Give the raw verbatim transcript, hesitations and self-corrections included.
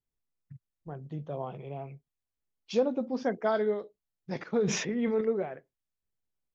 Maldita vaina, Irán. Yo no te puse a cargo de conseguirme un lugar.